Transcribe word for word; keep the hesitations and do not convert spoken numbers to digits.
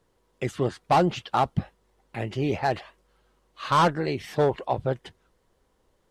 It was bunched up, and he had hardly thought of it